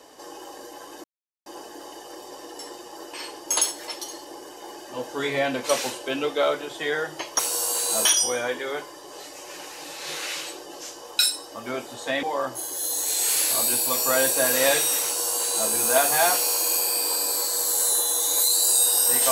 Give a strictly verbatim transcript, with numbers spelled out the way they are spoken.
I'll freehand a couple spindle gouges here. That's the way I do it. I'll do it the same or I'll just look right at that edge. I'll do that half.